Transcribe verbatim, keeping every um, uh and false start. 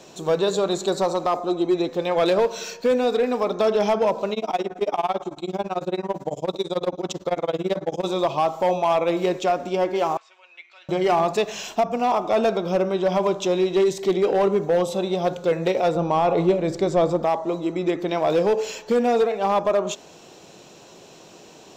वजह से। और इसके साथ साथ आप लोग ये भी देखने वाले हो कि नाज़रीन वर्दा जो है वो अपनी आई पे आ चुकी है। नाज़रीन वो बहुत ही ज्यादा कुछ कर रही है, बहुत ज्यादा हाथ पांव मार रही है, चाहती है कि यहाँ से वो निकल जाए, यहाँ से अपना अलग घर में जो है वो चली जाए। इसके लिए और भी बहुत सारी हथकंडे आजमा रही है। और इसके साथ साथ आप लोग ये भी देखने वाले हो कि नाज़रीन यहाँ पर अब